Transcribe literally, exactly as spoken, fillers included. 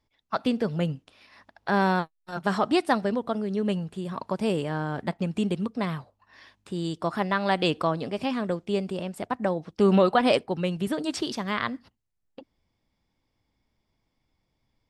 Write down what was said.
Họ tin tưởng mình. Ờ, và họ biết rằng với một con người như mình thì họ có thể ờ, đặt niềm tin đến mức nào. Thì có khả năng là để có những cái khách hàng đầu tiên thì em sẽ bắt đầu từ mối quan hệ của mình, ví dụ như chị chẳng hạn.